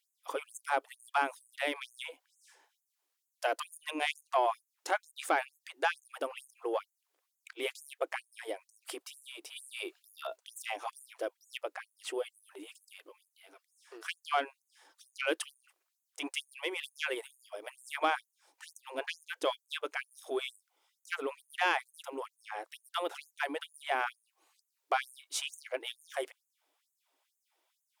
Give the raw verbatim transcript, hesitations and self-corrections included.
เขาอยู่ในสภาพอย่างนี้บ้างได้ไหมแต่ต้องยังไงต่อถ้าอีกฝ่ายผิดได้ไม่ต้องเรียกตำรวจเรียกประกันอย่างคลิปที่ที่เอ่อแจ้งเขาจะมีประกันช่วยหรือที่เกิดประมาณนี้ครับขั้นตอนแล้วจริงๆไม่มีอะไรอย่างเดียวมันแค่ว่าลงกันจะจบเรื่องประกันคุยถ้าลงไม่ได้ตำรวจหาต้องทำการไม่ต้องยาไปชี้กันเองใคร